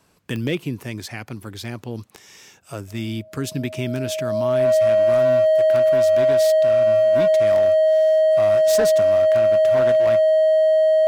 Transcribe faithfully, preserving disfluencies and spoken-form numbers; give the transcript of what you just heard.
been making things happen. For example, uh, the person who became Minister of Mines had run the country's biggest um, retail uh, system, uh, kind of a Target-like